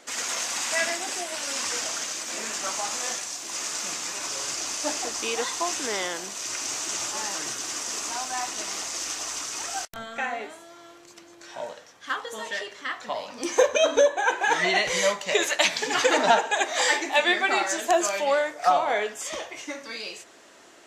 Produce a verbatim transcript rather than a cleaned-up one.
A beautiful moon. Guys, call it. How does Bullshit. that keep happening? Read it and okay. Everybody just has four cards. Oh. Three aces.